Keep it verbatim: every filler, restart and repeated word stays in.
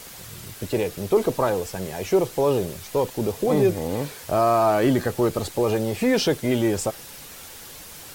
потерять не только правила сами, а еще расположение, что откуда ходит, угу. а, или какое-то расположение фишек, или